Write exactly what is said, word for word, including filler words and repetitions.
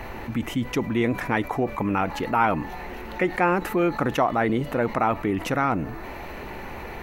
วิธีจบเลี้ยงไงควบกำเนิดเจดามกิจการเพื่อกระเจาะใดนี้เติมปลาเปลือกจาน